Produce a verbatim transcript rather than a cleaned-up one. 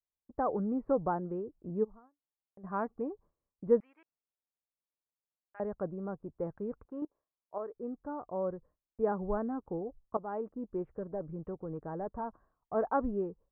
उन्नीस सौ बानवे यूहान हार्ट ने जजीरे कदीमा की तहकीक की और इनका और तियाहुआना को कबाइल की पेशकर्दा भेंटों को निकाला था और अब ये